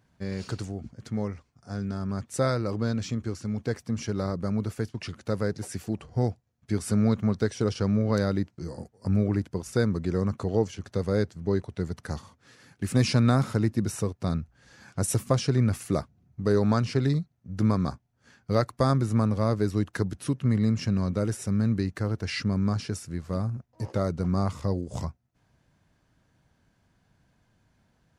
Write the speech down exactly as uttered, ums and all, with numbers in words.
כתבו אתמול על נעמת צהל. הרבה אנשים פרסמו טקסטים שלה בעמוד הפייסבוק של כתב העת לספרות הו. פרסמו אתמול טקסט שלה שאמור היה להת... אמור להתפרסם בגיליון הקרוב של כתב העת, ובו היא כותבת כך: לפני שנה חליתי בסרטן. השפה שלי נפלה. ביומן שלי דממה. רק פעם בזמן רב איזו התקבצות מילים שנועדה לסמן בעיקר את השממה שסביבה, את האדמה החרוכה.